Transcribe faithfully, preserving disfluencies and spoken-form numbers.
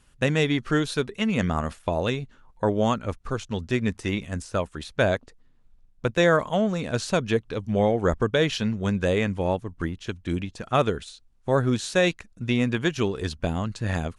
They may be proofs of any amount of folly or want of personal dignity and self-respect, but they are only a subject of moral reprobation when they involve a breach of duty to others, for whose sake the individual is bound to have